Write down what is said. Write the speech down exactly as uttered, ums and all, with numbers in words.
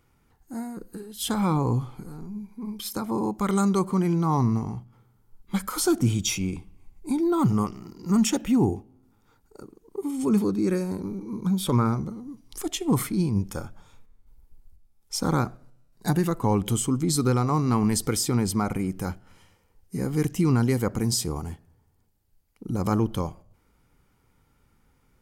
Uh, ciao, uh, stavo parlando con il nonno. Ma cosa dici? Il nonno non c'è più. Uh, volevo dire, insomma, facevo finta. Sara aveva colto sul viso della nonna un'espressione smarrita e avvertì una lieve apprensione. La valutò.